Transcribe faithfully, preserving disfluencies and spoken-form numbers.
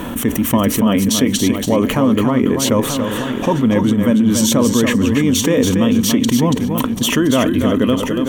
fifty-five to nineteen sixty, while the calendar righted itself, Hogmanay was invented as the celebration was reinstated in nineteen sixty-one. It's true that, you can look it up.